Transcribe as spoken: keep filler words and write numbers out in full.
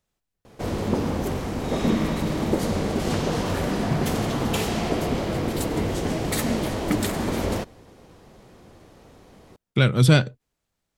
Claro, o sea,